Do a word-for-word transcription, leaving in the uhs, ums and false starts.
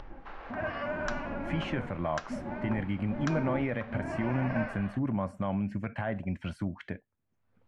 Fischer Verlags, den er gegen immer neue Repressionen und Zensurmaßnahmen zu verteidigen versuchte.